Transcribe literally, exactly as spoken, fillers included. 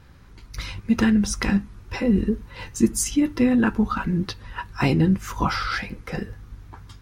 Mit einem Skalpell seziert der Laborant einen Froschschenkel.